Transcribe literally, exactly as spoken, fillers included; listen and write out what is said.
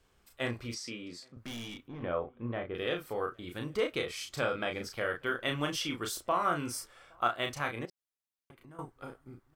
N P Cs be, you know, negative or even dickish to Megan's character. And when she responds uh, antagonistic, like, no, uh,